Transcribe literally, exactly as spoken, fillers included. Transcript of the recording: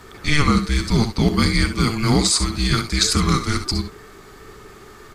életét adta meg érdemli az, hogy ilyet tiszteletet tud